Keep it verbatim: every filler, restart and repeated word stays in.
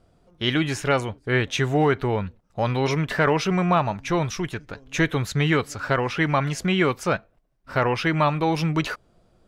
И люди сразу: «Э, чего это он? Он должен быть хорошим имамом. Чё он шутит-то? Чё это он смеется? Хороший имам не смеется. Хороший имам должен быть